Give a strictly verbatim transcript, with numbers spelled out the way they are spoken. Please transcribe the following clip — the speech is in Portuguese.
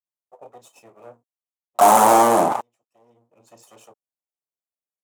competitivo, né? Ah, eu não sei se já chegou.